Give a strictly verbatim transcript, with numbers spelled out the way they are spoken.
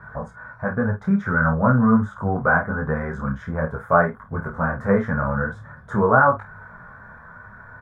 had been a teacher in a one-room school back in the days when she had to fight with the plantation owners to allow